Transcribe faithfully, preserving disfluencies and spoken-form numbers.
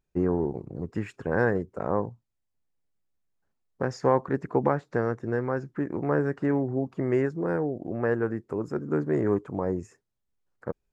meio muito estranha e tal. O pessoal criticou bastante, né? Mas, o pri- mas aqui o Hulk mesmo é o, o melhor de todos, é de dois mil e oito, mas